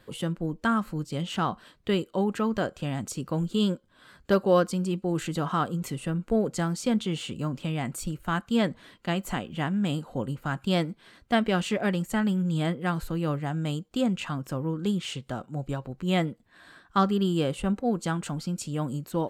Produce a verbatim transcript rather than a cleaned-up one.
宣布大幅减少对欧洲的天然气供应。德国经济部十九号因此宣布将限制使用天然气发电，改采燃煤火力发电，但表示二零三零年让所有燃煤电厂走入历史的目标不变。奥地利也宣布将重新启用一座